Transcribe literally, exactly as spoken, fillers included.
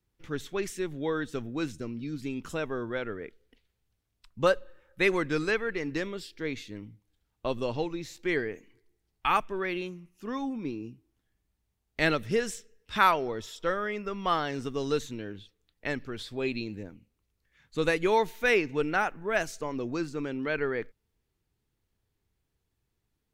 persuasive words of wisdom using clever rhetoric, but they were delivered in demonstration of the Holy Spirit operating through me and of his power stirring the minds of the listeners and persuading them, so that your faith would not rest on the wisdom and rhetoric